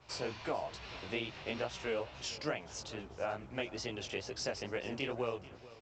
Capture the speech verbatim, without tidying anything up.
also got the industrial strength to um, make this industry a success in Britain, indeed a world